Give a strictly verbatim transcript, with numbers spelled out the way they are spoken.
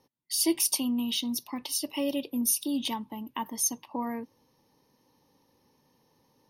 Sixteen nations participated in ski jumping at the Sapporo.